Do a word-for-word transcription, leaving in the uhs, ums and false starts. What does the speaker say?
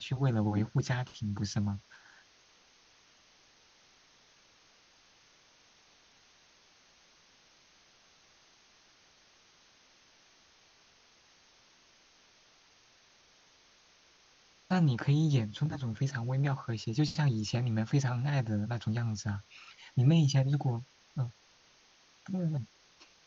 去为了维护家庭，不是吗？那你可以演出那种非常微妙和谐，就像以前你们非常恩爱的那种样子啊。你们以前如果，嗯，嗯